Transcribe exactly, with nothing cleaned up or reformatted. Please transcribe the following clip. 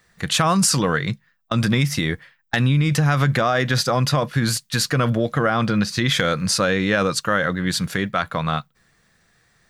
a chancellery underneath you, and you need to have a guy just on top who's just going to walk around in a t-shirt and say, yeah, that's great, I'll give you some feedback on that.